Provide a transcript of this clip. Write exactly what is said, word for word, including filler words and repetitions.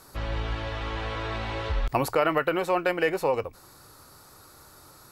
നമസ്കാരം, വെട്ട news on ടൈമിലേക്ക് സ്വാഗതം.